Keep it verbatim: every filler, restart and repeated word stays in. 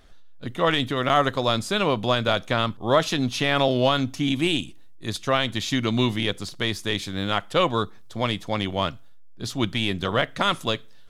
According to an article on Cinema Blend dot com, Russian Channel one T V is trying to shoot a movie at the space station in October twenty twenty-one. This would be in direct conflict